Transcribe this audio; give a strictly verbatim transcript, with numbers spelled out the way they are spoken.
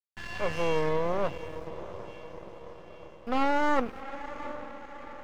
โอ้โหนอน